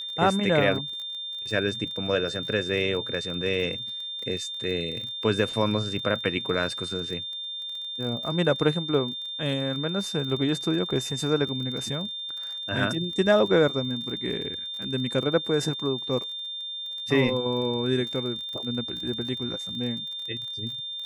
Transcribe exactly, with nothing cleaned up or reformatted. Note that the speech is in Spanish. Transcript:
Ah, este, crear, mira. crear este tipo de modelación tres D o creación de, este, pues de fondos así para películas, cosas así. Ya. Ah, mira, por ejemplo, eh, al menos en lo que yo estudio, que es ciencias de la comunicación, eh, Ajá. tiene, tiene algo que ver también, porque de mi carrera puede ser productor Sí, o director de, de una pel- de películas también. sí, sí.